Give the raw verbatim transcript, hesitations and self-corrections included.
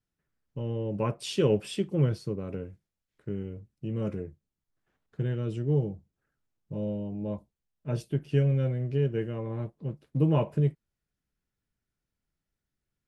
어, 마취 없이 꼬맸어, 나를. 그 이마를. 그래가지고 어, 막 아직도 기억나는 게 내가 막 어, 너무 아프니까